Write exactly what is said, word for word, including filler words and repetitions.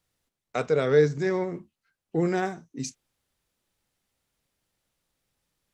a través de un, una historia